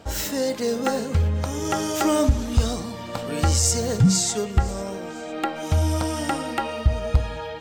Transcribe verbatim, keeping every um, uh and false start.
Fade away from your presence so long.